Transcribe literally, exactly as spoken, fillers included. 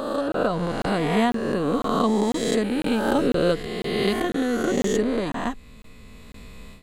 còn một thời gian nữa, chính đi áp lực để các nơi chính áp